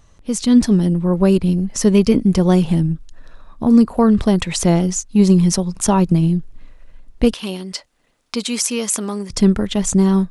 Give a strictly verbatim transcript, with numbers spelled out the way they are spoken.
His gentlemen were waiting, so they didn't delay him. Only Cornplanter says, using his old side name, "Big Hand, did you see us among the timber just now?"